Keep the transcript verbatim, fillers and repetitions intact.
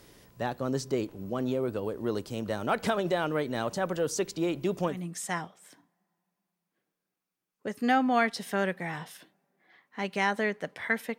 Back on this date, one year ago, it really came down. Not coming down right now. Temperature of sixty-eight, dew point... Turning south. With no more to photograph, I gathered the perfect